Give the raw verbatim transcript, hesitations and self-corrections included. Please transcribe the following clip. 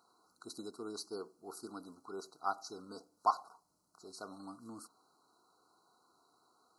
Câștigătorul este o firmă din București, A C M patru, ce înseamnă un